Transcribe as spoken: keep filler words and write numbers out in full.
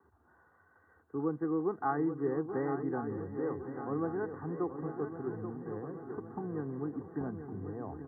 두 번째 곡은 아이즈의 Bad이라는 노래인데요. 얼마 전에 단독 콘서트를 했는데 초통령임을 입증한 팀이에요.